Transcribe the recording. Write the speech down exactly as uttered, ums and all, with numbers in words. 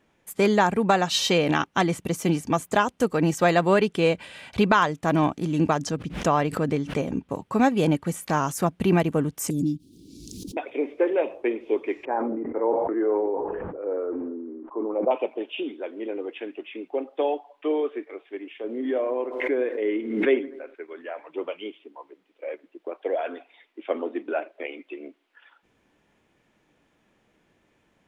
Stella ruba la scena all'espressionismo astratto con i suoi lavori che ribaltano il linguaggio pittorico del tempo. Come avviene questa sua prima rivoluzione? Ma Stella penso che cambi proprio ehm, con una data precisa, il millenovecentocinquantotto, si trasferisce a New York e inventa, se vogliamo, giovanissimo, ventitré ventiquattro anni, i famosi black painting.